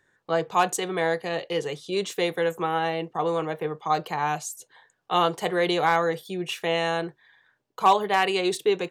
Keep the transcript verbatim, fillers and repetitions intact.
Like, Pod Save America is a huge favorite of mine, probably one of my favorite podcasts. Um, TED Radio Hour, a huge fan. Call Her Daddy, I used to be a big